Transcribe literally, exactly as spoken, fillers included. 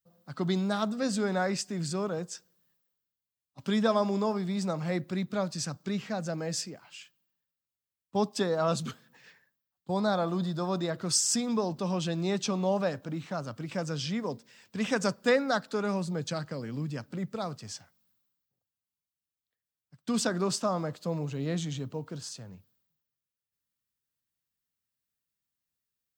akoby nadväzuje na istý vzorec a pridáva mu nový význam. Hej, pripravte sa, prichádza Mesiáš. Poďte, ja vás ponára ľudí do vody ako symbol toho, že niečo nové prichádza. Prichádza život. Prichádza ten, na ktorého sme čakali. Ľudia, pripravte sa. Tu sa dostávame k tomu, že Ježiš je pokrstený.